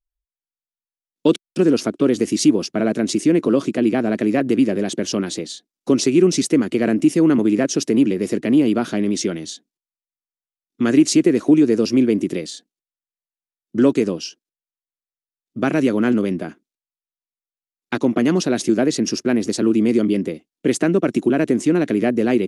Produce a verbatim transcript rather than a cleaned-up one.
Otro de los factores decisivos para la transición ecológica ligada a la calidad de vida de las personas es conseguir un sistema que garantice una movilidad sostenible de cercanía y baja en emisiones. Madrid, siete de julio de dos mil veintitrés. Bloque dos. Barra diagonal noventa. Acompañamos a las ciudades en sus planes de salud y medio ambiente, prestando particular atención a la calidad del aire